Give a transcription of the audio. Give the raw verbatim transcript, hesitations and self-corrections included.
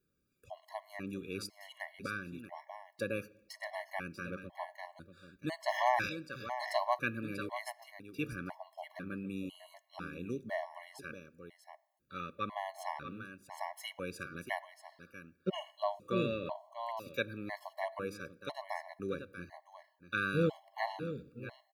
ผมทำงาน ยู เอ็กซ์ ที่ไหนบ้างจะได้การตายไปพร้อมๆกันเนื่องจากว่าเนื่องจากว่าการทำงาน ยู เอ็กซ์ ที่ผ่านมามันมีหลายรูปแบบแบบบริษัทเอ่อประมาณประมาณสามสี่บริษัทแล้วกันแล้วกันก็การทำงานของแต่บริษัทก็ต่างกันด้วยนะอ่า